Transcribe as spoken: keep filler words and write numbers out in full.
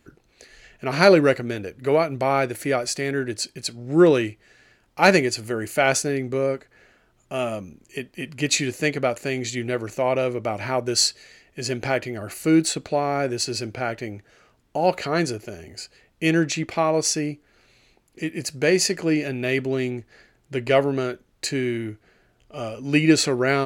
And I highly recommend it. Go out and buy the Fiat Standard. It's it's really, I think it's a very fascinating book. Um, it, it gets you to think about things you never thought of, about how this is impacting our food supply. This is impacting all kinds of things. Energy policy. It, it's basically enabling the government to uh, lead us around